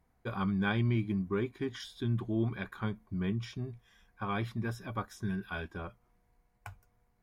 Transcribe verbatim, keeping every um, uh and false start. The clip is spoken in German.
Am Nijmegen-Breakage-Syndrom erkrankten Menschen erreichen das Erwachsenenalter.